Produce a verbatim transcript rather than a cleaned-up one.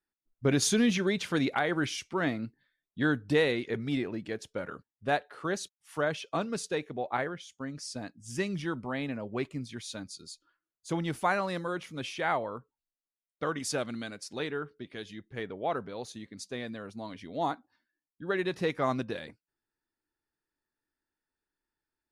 But as soon as you reach for the Irish Spring, your day immediately gets better. That crisp, fresh, unmistakable Irish Spring scent zings your brain and awakens your senses. So when you finally emerge from the shower, thirty-seven minutes later, because you pay the water bill so you can stay in there as long as you want, you're ready to take on the day.